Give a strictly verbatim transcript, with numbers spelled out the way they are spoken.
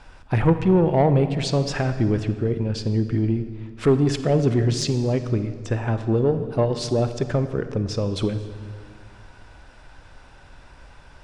I hope you will all make yourselves happy with your greatness and your beauty, for these friends of yours seem likely to have little else left to comfort themselves with.